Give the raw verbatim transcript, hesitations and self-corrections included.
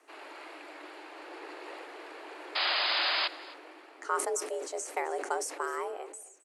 Coffin's Beach is fairly close by. It's